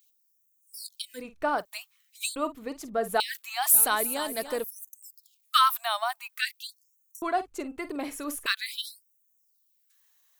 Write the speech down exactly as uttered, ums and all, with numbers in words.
America ਅਤੇ Europe ਵਿੱਚ ਬਾਜ਼ਾਰ ਦੀਆਂ ਸਾਰੀਆਂ ਨਕਰਵਾਤਮਕ ਭਾਵਨਾਵਾਂ ਦੇ ਕਰਕੇ ਥੋੜ੍ਹਾ ਚਿੰਤਤ ਮਹਿਸੂਸ ਕਰ ਰਿਹਾ ਹਾਂ।